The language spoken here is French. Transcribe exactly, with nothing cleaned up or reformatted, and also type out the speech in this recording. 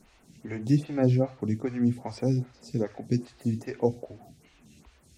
Le défi majeur pour l'économie française, c'est la compétitivité hors coût.